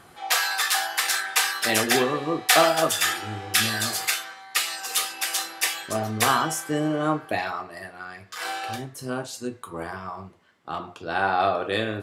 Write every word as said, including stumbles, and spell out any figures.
in a world of you now. When I'm lost and I'm found and I can't touch the ground, I'm plowed in